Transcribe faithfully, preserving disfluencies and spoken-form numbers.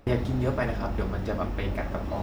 อย่ากินเยอะไปนะครับเดี๋ยวมันจะแบบไปกัดกระเพาะ